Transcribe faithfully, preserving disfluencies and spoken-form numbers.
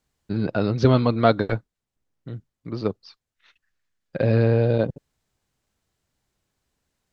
الأنظمة المدمجة. مم، بالظبط. آه،